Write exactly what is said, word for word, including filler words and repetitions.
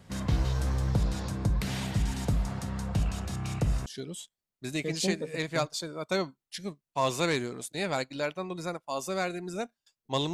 Düşüyoruz. Biz de ikinci şey Kesinlikle en katılıyorum. fiyatlı şey tabii çünkü fazla veriyoruz. Niye? Vergilerden dolayı zaten fazla verdiğimizden malımız